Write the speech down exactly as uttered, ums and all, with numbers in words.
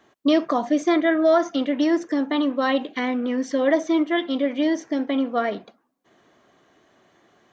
New Coffee Central was introduced company-wide and New Soda Central introduced company-wide.